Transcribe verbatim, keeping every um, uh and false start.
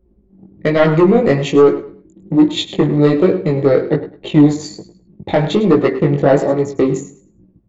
An argument ensued, which culminated in the accused punching the victim twice on his face.